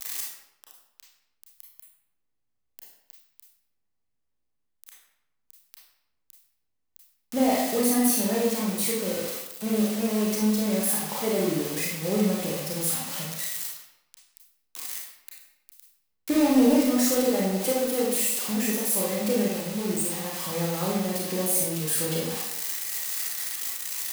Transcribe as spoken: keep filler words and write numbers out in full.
那我想请问一下，你去给那那位中间人反馈的理由是什么？为什么给了这个反馈？对呀，你为什么说这个？你这不就同时在否认这个人物以及他的朋友，然后人家就多此一举说这个？